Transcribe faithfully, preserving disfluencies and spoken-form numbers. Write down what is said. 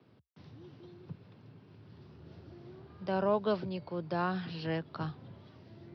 дорога в никуда жека